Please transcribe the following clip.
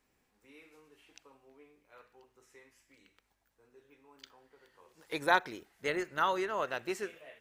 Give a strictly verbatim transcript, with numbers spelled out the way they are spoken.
wave and the ship are moving at about the same speed, then there will be no encounter at all. Exactly. There is now, you know, that this is